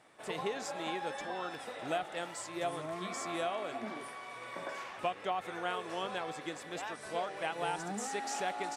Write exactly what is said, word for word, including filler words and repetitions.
To his knee, the torn left M C L and P C L, and bucked off in round one. That was against Mister Clark. That lasted six seconds.